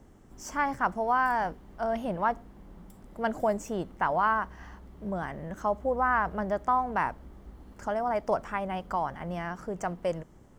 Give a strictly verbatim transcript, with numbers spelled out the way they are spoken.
ใช่ค่ะเพราะว่าเออเห็นว่ามันควรฉีดแต่ว่าเหมือนเขาพูดว่ามันจะต้องแบบเขาเรียกว่าอะไรตรวจภายในก่อนอันเนี้ยคือจำเป็น